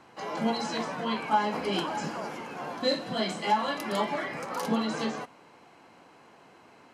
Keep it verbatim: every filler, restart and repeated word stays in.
twenty-six point five eight. Fifth place, Alan Milford, twenty-six.